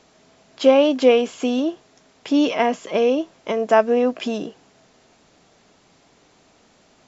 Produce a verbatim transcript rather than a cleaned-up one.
J J C P S A and W P